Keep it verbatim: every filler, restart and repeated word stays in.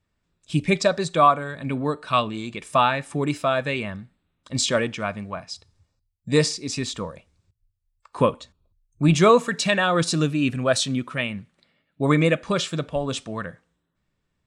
He picked up his daughter and a work colleague at five forty-five a.m. and started driving west. This is his story. Quote, "We drove for ten hours to Lviv in western Ukraine, where we made a push for the Polish border.